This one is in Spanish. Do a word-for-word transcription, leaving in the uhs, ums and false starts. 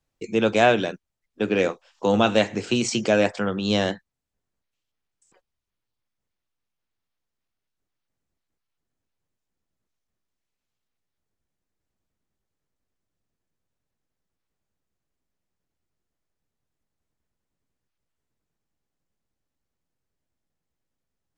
de lo que hablan, yo creo, como más de, de física, de astronomía.